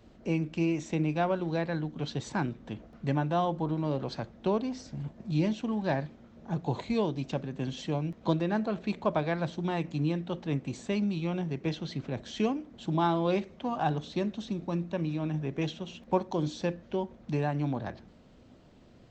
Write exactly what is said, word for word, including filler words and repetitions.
en que se negaba lugar al lucro cesante, demandado por uno de los actores, y en su lugar acogió dicha pretensión, condenando al fisco a pagar la suma de quinientos treinta y seis millones de pesos y fracción, sumado esto a los ciento cincuenta millones de pesos por concepto de daño moral.